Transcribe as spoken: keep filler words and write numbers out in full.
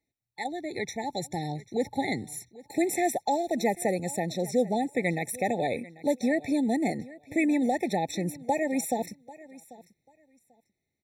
Elevate your travel style with Quince. Quince has all the jet-setting essentials you'll want for your next getaway, like European linen, premium luggage options, buttery soft...